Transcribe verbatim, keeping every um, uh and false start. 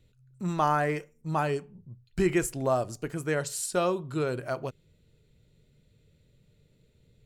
my my biggest loves because they are so good at what